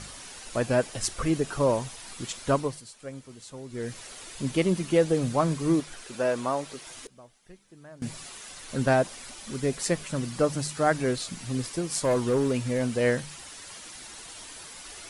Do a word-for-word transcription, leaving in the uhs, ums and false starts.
By that esprit de corps, which doubles the strength of the soldier, and getting together in one group to the amount of about fifty men, and that, with the exception of a dozen stragglers whom we still saw rolling here and there,